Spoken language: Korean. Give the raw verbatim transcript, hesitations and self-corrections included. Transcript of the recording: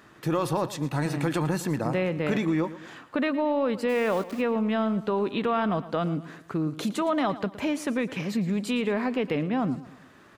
들어서 지금 당에서 네. 결정을 했습니다. 네, 네. 그리고요. 그리고 이제 어떻게 보면 또 이러한 어떤 그 기존의 어떤 페이스를 계속 유지를 하게 되면